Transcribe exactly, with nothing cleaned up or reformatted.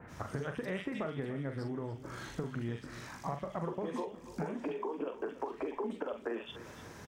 Este y para el que venga seguro Euclides. A, a propósito, ¿por qué contra, ¿por qué contrapeso?